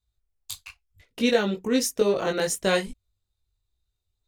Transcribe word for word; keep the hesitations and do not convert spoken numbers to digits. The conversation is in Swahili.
Kila Mkristo anastahili